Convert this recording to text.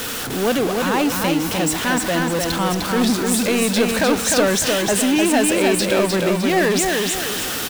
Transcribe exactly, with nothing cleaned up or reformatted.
What do what I think has happened with Tom Cruise's age of co-stars as he has aged over the years?